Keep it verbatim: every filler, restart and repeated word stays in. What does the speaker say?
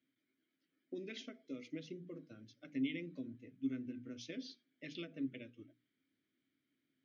Un dels factors més importants a tenir en compte durant el procés és la temperatura.